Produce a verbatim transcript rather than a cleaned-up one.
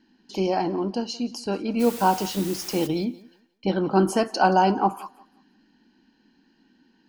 Es bestehe ein Unterschied zur idiopathischen Hysterie, deren Konzept allein auf